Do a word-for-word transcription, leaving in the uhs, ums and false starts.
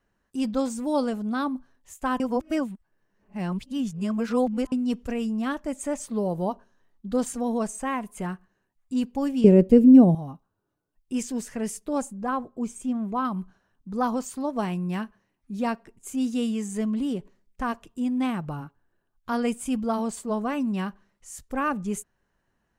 і дозволив нам стати вопив. Пізнім жовбині прийняти це слово до свого серця і повірити в нього. Ісус Христос дав усім вам благословення, як цієї землі, так і неба. Але ці благословення справді